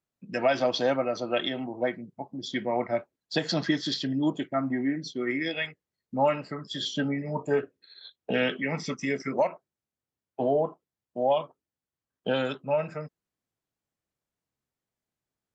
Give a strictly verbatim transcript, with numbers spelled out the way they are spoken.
der weiß auch selber, dass er da irgendwo vielleicht einen Bock missgebaut hat. sechsundvierzigste Minute kam die Wilms für Hering, neunundfünfzigste Minute äh, jüngste Tier für Rott, Rot, Rot, äh, neunundfünfzig